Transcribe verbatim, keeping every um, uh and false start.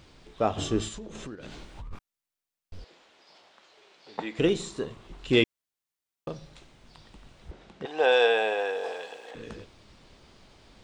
par ce souffle du Christ qui est le,